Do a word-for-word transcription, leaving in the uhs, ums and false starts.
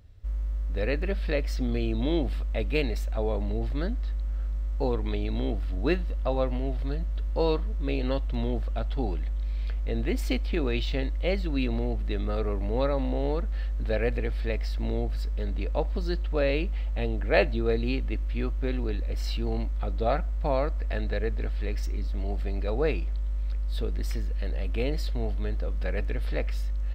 The red reflex may move against our movement, or may move with our movement, or may not move at all. In this situation, as we move the mirror more and more, the red reflex moves in the opposite way, and gradually the pupil will assume a dark part and the red reflex is moving away. So this is an against movement of the red reflex.